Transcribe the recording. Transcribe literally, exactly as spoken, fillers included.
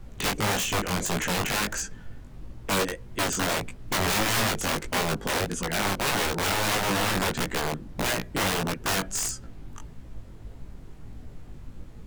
taking a shoot on some train tracks, but it's like, in my mind, it's like overplayed. It's like, I don't know, why do I ever want to go take a, you know, like that's,